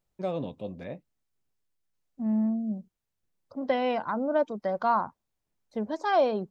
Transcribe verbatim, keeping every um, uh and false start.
생각은 어떤데? 음, 근데 아무래도 내가 지금 회사에